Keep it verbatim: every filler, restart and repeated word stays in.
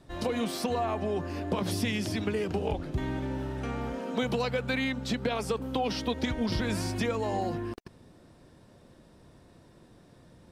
Твою славу по всей земле, Бог. Мы благодарим Тебя за то, что Ты уже сделал.